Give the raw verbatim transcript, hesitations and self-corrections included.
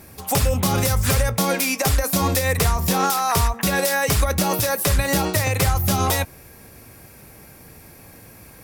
Fumo un par de flores pa' olvidarte, son de raza. Te dedico esta sesión en la terraza.